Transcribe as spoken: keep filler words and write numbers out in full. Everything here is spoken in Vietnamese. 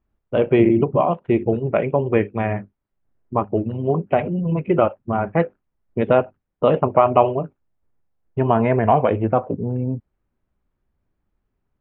Tại vì lúc đó thì cũng rảnh công việc mà mà cũng muốn tránh mấy cái đợt mà khách người ta tới tham quan đông á. Nhưng mà nghe mày nói vậy thì tao cũng